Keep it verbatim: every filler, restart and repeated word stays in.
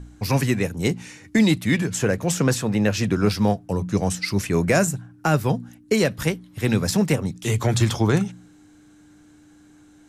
En janvier dernier, une étude sur la consommation d'énergie de logement, en l'occurrence chauffé au gaz, avant et après rénovation thermique. Et qu'ont-ils trouvé ?